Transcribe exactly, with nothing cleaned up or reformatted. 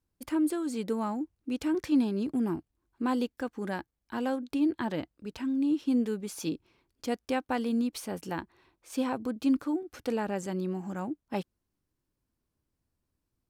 जिथामजौ जिद'आव बिथां थैनायनि उनाव, मालिक काफूरआ अलाउद्दीन आरो बिथांनि हिन्दू बिसि झटयापालीनि फिसाज्ला शिहाबुद्दीनखौ फुथुला राजानि महराव गायसनदोंमोन।